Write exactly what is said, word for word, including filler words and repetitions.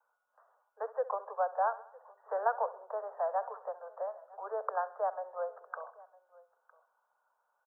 Beste kontu bat da, zelako interesa erakusten duten gure planteamenduekiko.